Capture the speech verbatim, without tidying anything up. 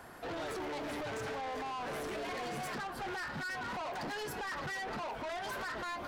Two minutes to wear a mask. Come from Matt Hancock. Who is Matt Hancock? Where is Matt Hancock?